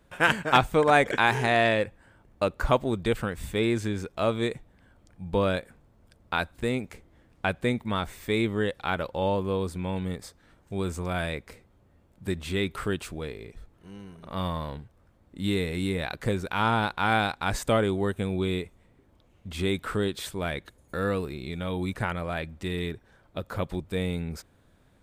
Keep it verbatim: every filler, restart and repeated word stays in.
I feel like I had a couple different phases of it, but I think I think my favorite out of all those moments was like the Jay Critch wave. Mm. Um, yeah, yeah, because I, I I started working with Jay Critch like early. You know, we kind of like did a couple things